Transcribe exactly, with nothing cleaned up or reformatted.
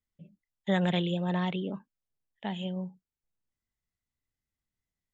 रंगरलियां मना रही हो रहे हो।